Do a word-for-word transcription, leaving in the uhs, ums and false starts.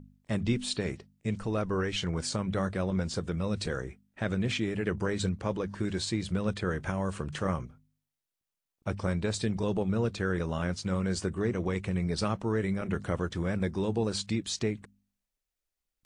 and Deep State, in collaboration with some dark elements of the military, have initiated a brazen public coup to seize military power from Trump. A clandestine global military alliance known as the Great Awakening is operating undercover to end the globalist Deep State.